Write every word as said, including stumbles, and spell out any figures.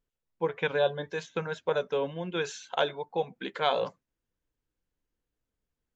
porque realmente esto no es para todo mundo, es algo complicado.